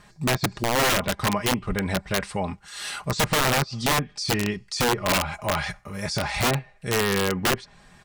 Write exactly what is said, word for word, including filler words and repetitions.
masse brugere, der kommer ind på den her platform. Og så får man også hjælp til, til at, at, at altså have øh, webs